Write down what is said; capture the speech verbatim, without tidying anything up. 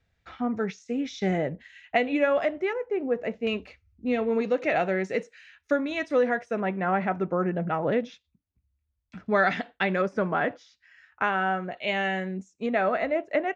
conversation. And, you know, and the other thing with, I think, you know, when we look at others, it's, for me, it's really hard because I'm like, now I have the burden of knowledge where I know so much. Um, and, you know, and it's, and it's